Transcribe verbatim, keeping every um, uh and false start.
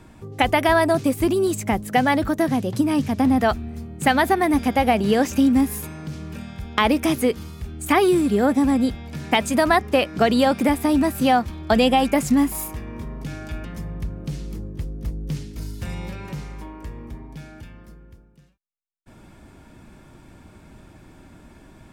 片側の手すりにしか捕まることができない方など、様々な方が利用しています。歩かず左右両側に立ち止まってご利用くださいますようお願いいたします。